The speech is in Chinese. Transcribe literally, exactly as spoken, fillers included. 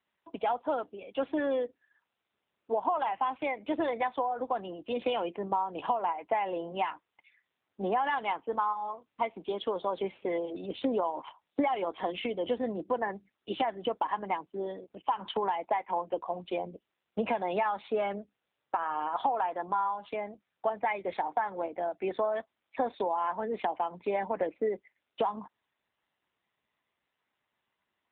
比较特别，就是我后来发现，就是人家说，如果你已经先有一只猫，你后来再领养，你要让两只猫开始接触的时候，其实也是有是要有程序的，就是你不能一下子就把它们两只放出来在同一个空间里，你可能要先把后来的猫先关在一个小范围的，比如说厕所啊，或是小房间，或者是装